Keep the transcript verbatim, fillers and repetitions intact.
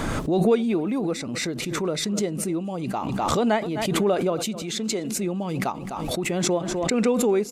我国已有六个省市提出了深建自由贸易港，河南也提出了要积极深建自由贸易港。胡全说，郑州作为